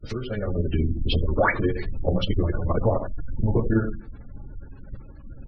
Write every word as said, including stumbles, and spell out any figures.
The first thing I'm going to do is I'm going to right click on my speaker icon by the clock. I'm going to go up here